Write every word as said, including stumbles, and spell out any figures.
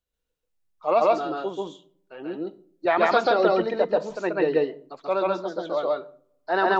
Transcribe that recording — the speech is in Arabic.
خلاص ما طز، فاهمني؟ يعني مثلا انت لو قلت لي انت هتفوز السنه الجايه، نفترض مثلا ده سؤال، انا